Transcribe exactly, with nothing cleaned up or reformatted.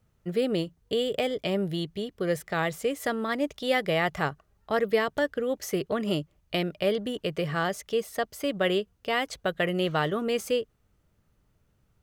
वे में A L M V P पुरस्कार से सम्मानित किया गया था और व्यापक रूप से उन्हें एम एल बी इतिहास के सबसे बड़े कैच पकड़ने वालों में से